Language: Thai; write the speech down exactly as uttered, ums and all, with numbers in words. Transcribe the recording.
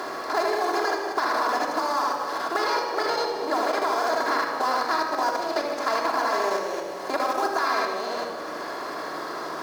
เฮ้ยมึงนี่มันปัดความรับผิดชอบไม่ได้ไม่ได้หยงไม่ได้บอกว่าจะหักวางค่าตัวที่เป็นใช้ทำอะไรเลยอย่ามาพูดใจอย่างนี้